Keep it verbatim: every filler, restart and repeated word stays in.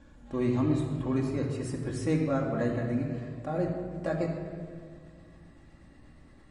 तो हम इसको थोड़ी सी अच्छे से फिर से एक बार बढ़ाई कर देंगे ताकि